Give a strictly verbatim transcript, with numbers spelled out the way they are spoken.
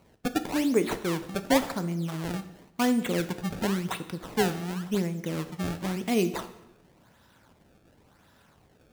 At the Cambridge Theatre, before coming known, I enjoyed the companionship of seeing and hearing girls of my own age.